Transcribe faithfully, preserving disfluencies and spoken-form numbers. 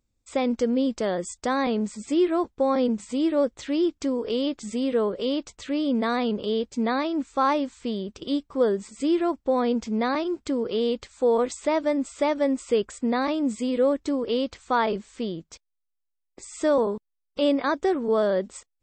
centimeters times zero point zero three two eight zero eight three nine eight nine five feet equals zero point nine two eight four seven seven six nine zero two eight five feet. So, in other words,